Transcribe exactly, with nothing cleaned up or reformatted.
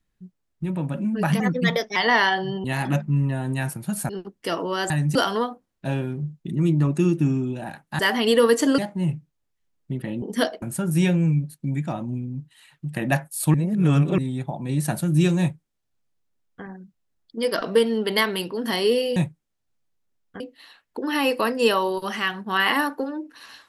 nhưng mà vẫn mười k bán được nhưng mà đi. được cái là Nhà đặt nhà, nhà sản xuất sản ừ, kiểu uh, ra đến Z. lượng đúng không? Ừ, kiểu như mình đầu tư từ A- Giá thành đi đôi với chất lượng. AZ nhỉ, mình phải Thợ, sản xuất riêng, với cả mình phải đặt số lượng lớn nữa thì họ mới sản xuất riêng ấy. à, như ở bên Việt Nam mình cũng thấy cũng hay có nhiều hàng hóa cũng